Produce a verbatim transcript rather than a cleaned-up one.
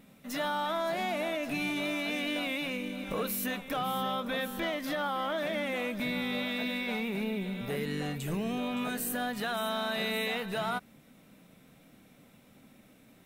जाएगी उस काबे पे जाएगी, दिल झूम सजाएगा।